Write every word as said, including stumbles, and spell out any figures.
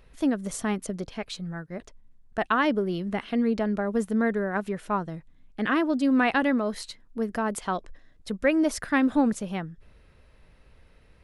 Nothing of the science of detection, Margaret, but I believe that Henry Dunbar was the murderer of your father, and I will do my uttermost, with God's help, to bring this crime home to him.